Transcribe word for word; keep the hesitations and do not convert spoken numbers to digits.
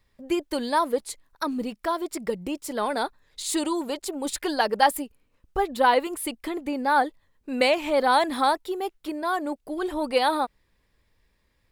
ਦੀ ਤੁਲਨਾ ਵਿੱਚ ਅਮਰੀਕਾ ਵਿੱਚ ਗੱਡੀ ਚੱਲਾਉਣਾ ਸ਼ੁਰੂ ਵਿੱਚ ਮੁਸ਼ਕਲ ਲੱਗਦਾ ਸੀ, ਪਰ ਡਰਾਈਵਿੰਗ ਸਿੱਖਣ ਦੇ ਨਾਲ, ਮੈਂ ਹੈਰਾਨ ਹਾਂ ਕੀ ਮੈਂ ਕਿੰਨਾ ਅਨੁਕੂਲ ਹੋ ਗਿਆ ਹਾਂ!